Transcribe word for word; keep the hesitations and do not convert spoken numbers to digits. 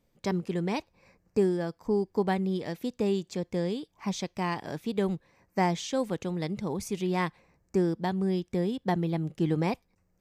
trăm ki lô mét, từ khu Kobani ở phía tây cho tới Hasaka ở phía đông và sâu vào trong lãnh thổ Syria từ ba mươi tới ba mươi lăm ki lô mét.